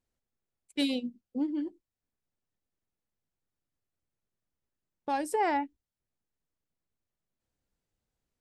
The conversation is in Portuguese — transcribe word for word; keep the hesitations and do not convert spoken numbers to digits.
Sim. Uhum. Pois é.